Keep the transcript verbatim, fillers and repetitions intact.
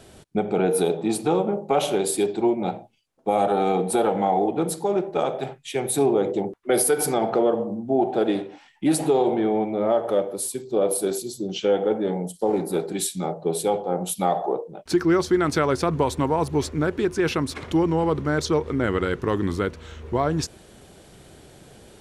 neparedzēta izdevumi. Pašreiz iet runa par dzeramā ūdens kvalitāti šiem cilvēkiem. Mēs secinām, ka var būt arī izdevumi un ārkārtas situācijas izlīdz šajā gadījumā mums palīdzēt risināt tos jautājumus nākotnē. Cik liels finansiālais atbalsts no valsts būs nepieciešams, to novada mērs vēl nevarēja prognozēt. Vaiņas